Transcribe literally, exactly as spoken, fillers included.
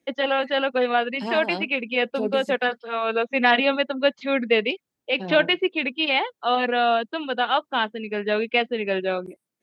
चलो, चलो कोई बात नहीं, हाँ, हाँ, छोटी-सी खिड़की है, तुमको छोटी-सी। छोटा अ, मतलब सिनेरियो में तुमको छूट दे दी। एक हाँ, छोटी-सी खिड़की है और अ, तुम बताओ अब कहाँ से निकल जाओगे, कैसे निकल जाओगे?